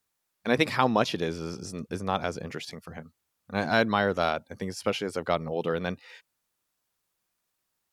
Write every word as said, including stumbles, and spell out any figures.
And I think how much it is is, is not as interesting for him. And I, I admire that. I think especially as I've gotten older. And then